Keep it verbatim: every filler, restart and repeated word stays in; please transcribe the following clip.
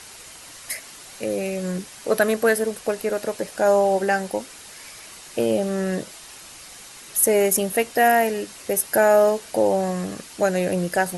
em, o también puede ser cualquier otro pescado blanco. Em, Se desinfecta el pescado con, bueno, yo- en mi caso,